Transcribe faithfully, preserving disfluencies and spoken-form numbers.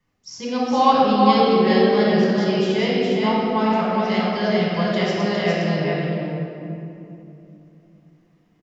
Singapore Indian Development Association, Northpoint Shopping Centre and Portchester Avenue